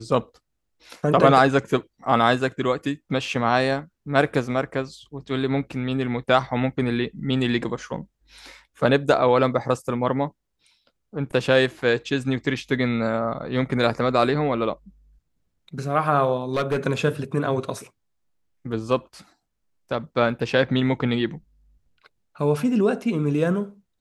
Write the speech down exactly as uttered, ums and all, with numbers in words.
بالظبط. فانت طب انا انت عايزك تب... انا عايزك دلوقتي تمشي معايا مركز مركز، وتقول لي ممكن مين المتاح، وممكن اللي مين اللي يجي برشلونة. فنبدأ اولا بحراسة المرمى. انت شايف تشيزني وتيرشتجن آه، يمكن الاعتماد عليهم ولا لا؟ بصراحه والله بجد انا شايف الاثنين اوت اصلا. بالظبط. طب انت شايف مين ممكن نجيبه؟ هو في دلوقتي ايميليانو،